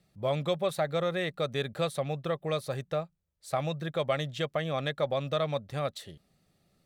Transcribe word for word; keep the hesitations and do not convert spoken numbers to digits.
ବଙ୍ଗୋପସାଗରରେ ଏକ ଦୀର୍ଘ ସମୁଦ୍ରକୂଳ ସହିତ ସାମୁଦ୍ରିକ ବାଣିଜ୍ୟ ପାଇଁ ଅନେକ ବନ୍ଦର ମଧ୍ୟ ଅଛି ।